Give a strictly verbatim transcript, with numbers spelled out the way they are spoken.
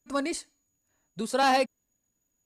त्वनिश। दूसरा है